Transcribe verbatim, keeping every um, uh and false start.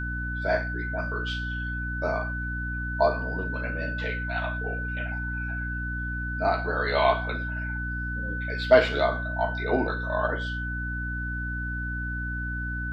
factory numbers uh, on an aluminum intake manifold, you know. Not very often, especially on, on the older cars.